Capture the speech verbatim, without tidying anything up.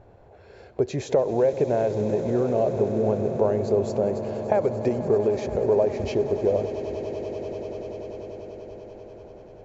But you start recognizing that you're not the one that brings those things. Have a deep relationship with God.